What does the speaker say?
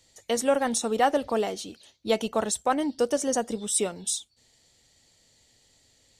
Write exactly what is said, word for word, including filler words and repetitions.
És l'òrgan sobirà del Col·legi i a qui corresponen totes les atribucions.